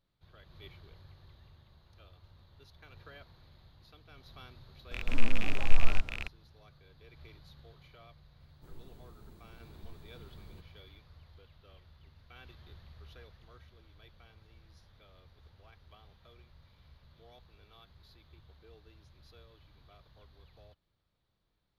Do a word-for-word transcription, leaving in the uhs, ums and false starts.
crack fish with. Uh, this kind of trap you sometimes find for sale. This is like a dedicated sports shop. They're a little harder to find than one of the others I'm going to show you, but um, if you find it if for sale commercially, you may find these uh, with a black vinyl coating. More often than not, you see people build these themselves. You can buy the hardware cloth.